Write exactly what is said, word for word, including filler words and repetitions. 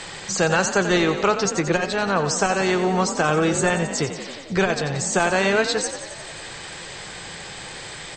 se nastavljaju protesti građana u Sarajevu, Mostaru i Zenici. Građani Sarajeva će